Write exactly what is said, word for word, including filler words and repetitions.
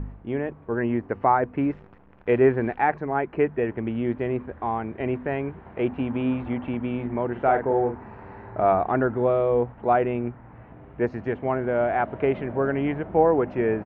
unit. We're going to use the five piece. It is an Axon-like kit that can be used any on anything, A T Vs, U T Vs, motorcycles, uh, underglow, lighting. This is just one of the applications we're going to use it for, which is